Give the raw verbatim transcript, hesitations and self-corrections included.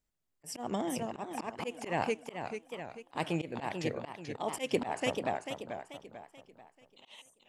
It's not mine. It's not mine. I, I picked it up. Picked it up. Picked it up. I can give it back. I can give it back. I'll take it back. Take it back. Take it back. Take it back. Take it back. Take it back.